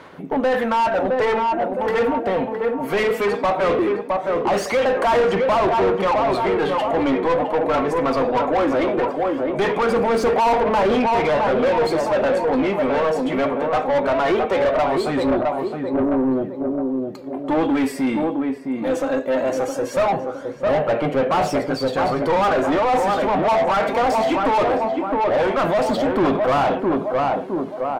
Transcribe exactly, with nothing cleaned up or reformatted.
Não deve nada, não tem nada, não deve, não tem. Veio, fez o papel dele. A esquerda caiu de pau, eu coloquei alguns vídeos, a gente comentou, vou procurar ver se tem mais alguma coisa ainda. Depois eu vou ver se eu coloco na íntegra também, não sei se vai estar disponível, né? Se tiver, vou tentar colocar na íntegra para vocês todo esse, essa, essa sessão, né? Para quem tiver paciência assistir às oito horas, eu assisti uma boa parte, quero assistir todas. Eu ainda vou assistir tudo, claro, tudo, claro, tudo, claro.